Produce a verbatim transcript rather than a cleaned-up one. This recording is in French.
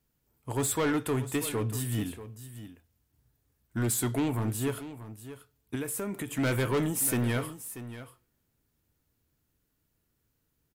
reçoit l'autorité sur dix villes. Le second vint dire, la somme que tu m'avais remise, Seigneur,